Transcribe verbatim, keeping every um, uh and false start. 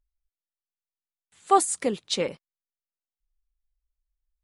Foskelçe.